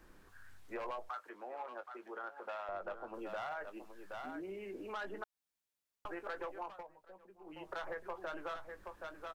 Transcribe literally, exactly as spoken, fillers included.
violar o patrimônio, a segurança da, da comunidade, e imaginar para de alguma forma contribuir para a ressocialização